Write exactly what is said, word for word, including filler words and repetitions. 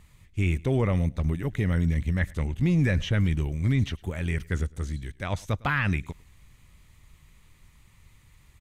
hét óra, mondtam, hogy oké, okay, mert mindenki megtanult mindent, semmi dolgunk nincs, akkor elérkezett az idő. Te azt a pánikot